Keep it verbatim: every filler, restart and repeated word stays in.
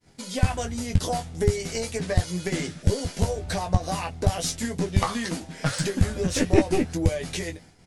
Jammerlige krop ved ikke hvad den ved. Ro på kammerat, der er styr på dit liv. Det lyder som om du er et kendt